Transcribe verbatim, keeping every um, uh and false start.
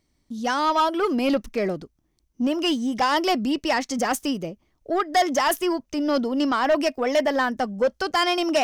ಯಾವಾಗ್ಲೂ ಮೇಲುಪ್ಪು ಕೇಳೋದು. ನಿಮ್ಗೆ ಈಗಾಗ್ಲೇ ಬಿ.ಪಿ. ಅಷ್ಟ್ ಜಾಸ್ತಿ ಇದೆ, ಊಟ್ದಲ್ ಜಾಸ್ತಿ ಉಪ್ಪು ತಿನ್ನೋದು ನಿಮ್ ಆರೋಗ್ಯಕ್ ಒಳ್ಳೇದಲ್ಲ ಅಂತ ಗೊತ್ತು ತಾನೇ ನಿಮ್ಗೆ?